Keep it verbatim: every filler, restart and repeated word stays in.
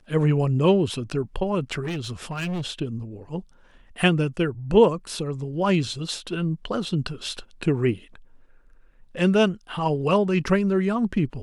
Everyone knows that their poetry is the finest in the world, and that their books are the wisest and pleasantest to read. And then how well they train their young people.